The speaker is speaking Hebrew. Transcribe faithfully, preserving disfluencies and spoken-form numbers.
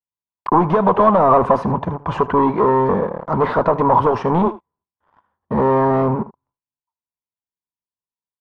הוא הגיע באותו עונה, רלף אסימוטל, פשוט הוא, אה, אני חתמתי מחזור שני, אה,